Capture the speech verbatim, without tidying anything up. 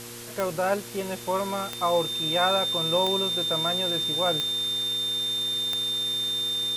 El caudal tiene forma ahorquillada con lóbulos de tamaño desigual.